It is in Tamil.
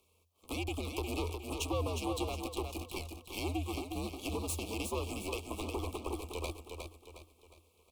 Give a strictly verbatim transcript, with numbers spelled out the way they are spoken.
வீடுகளில் உஜ்வாலா யோஜனா திட்டத்தின் கீழ் ஏழைகளுக்கு இலவச எரிவாயு இணைப்புகள் வழங்கப்படுகின்றன.